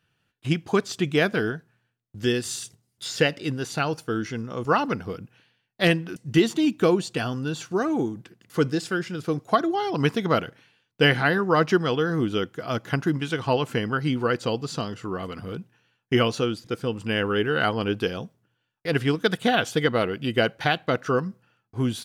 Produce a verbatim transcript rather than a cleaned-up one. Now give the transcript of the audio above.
he puts together this set in the South version of Robin Hood. And Disney goes down this road for this version of the film quite a while. I mean, think about it. They hire Roger Miller, who's a, a country music Hall of Famer. He writes all the songs for Robin Hood. He also is the film's narrator, Alan Adale. And if you look at the cast, think about it. You got Pat Buttram, who's